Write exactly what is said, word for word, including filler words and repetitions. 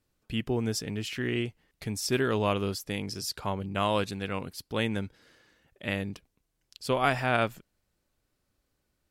people in this industry consider a lot of those things as common knowledge and they don't explain them. And so I have